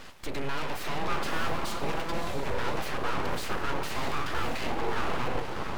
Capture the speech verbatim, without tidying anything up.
Die Gemeinde Felbertal ist Mitglied im Gemeindeverband Ostverband Felbertal-Kempenau